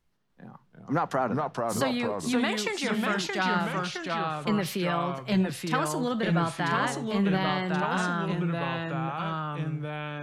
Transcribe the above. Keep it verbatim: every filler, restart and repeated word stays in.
Yeah. yeah. I'm not proud of I'm not proud of So not you, proud of you so mentioned you, your you first job, your first job in the field. In the field. Tell us a little bit about that. Tell us a little bit about that. And then